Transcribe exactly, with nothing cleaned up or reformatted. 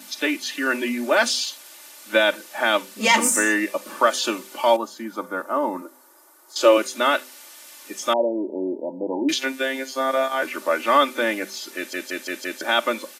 states here in the U S that have yes. some very oppressive policies of their own. So it's not it's not a, a, a Middle Eastern thing. It's not an Azerbaijan thing. It's it's it's it's, it's it happens